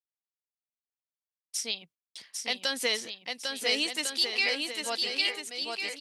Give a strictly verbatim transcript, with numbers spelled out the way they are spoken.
Sí, sí, Entonces, sí, sí. entonces, me dijiste entonces, me skincare, dijiste bote, skincare, me dijiste bote,